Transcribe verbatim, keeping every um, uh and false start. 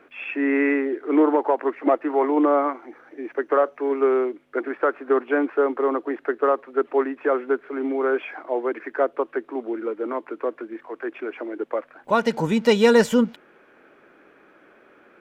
și în urmă cu aproximativ o lună, Inspectoratul pentru Situații de Urgență împreună cu Inspectoratul de Poliție al județului Mureș au verificat toate cluburile de noapte, toate discotecile și așa mai departe. Cu alte cuvinte, ele sunt